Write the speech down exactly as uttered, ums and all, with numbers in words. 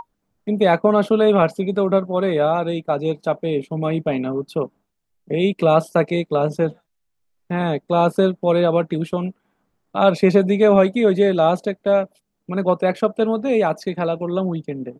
কিন্তু এখন আসলে এই ভার্সিটিতে ওঠার পরে আর এই কাজের চাপে সময়ই পাই না, বুঝছো। এই ক্লাস থাকে, ক্লাসের, হ্যাঁ ক্লাসের পরে আবার টিউশন। আর শেষের দিকে হয় কি, ওই যে লাস্ট একটা মানে গত এক সপ্তাহের মধ্যে এই আজকে খেলা করলাম উইকেন্ডে,